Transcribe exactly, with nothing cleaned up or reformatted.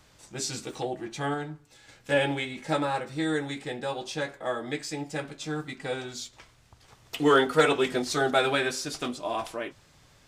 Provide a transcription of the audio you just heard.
This is the cold return. Then we come out of here and we can double check our mixing temperature because we're incredibly concerned. By the way, this system's off, right?